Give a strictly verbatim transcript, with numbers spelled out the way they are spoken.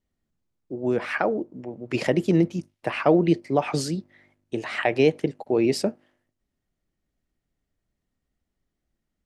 وحاول وبيخليكي ان انت تحاولي تلاحظي الحاجات الكويسة.